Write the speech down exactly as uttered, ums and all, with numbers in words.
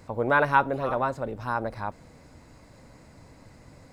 ขอบคุณมากนะครับเดินทางกลับบ้านสวัสดิภาพนะครับ